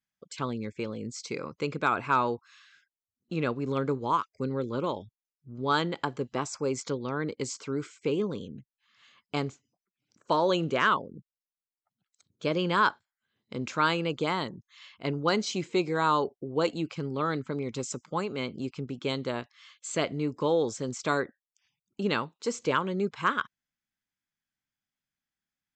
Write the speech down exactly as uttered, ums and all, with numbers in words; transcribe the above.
telling your feelings too. Think about how, you know, we learn to walk when we're little. One of the best ways to learn is through failing and falling down, getting up and trying again. And once you figure out what you can learn from your disappointment, you can begin to set new goals and start, you know, just down a new path.